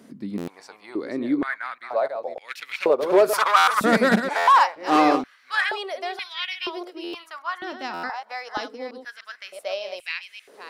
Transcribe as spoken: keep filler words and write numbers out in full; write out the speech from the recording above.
the uniqueness of you, and you might not be likable or to whatsoever. um, But I mean, there's a lot of even comedians and whatnot that are very likable because of what they say and they back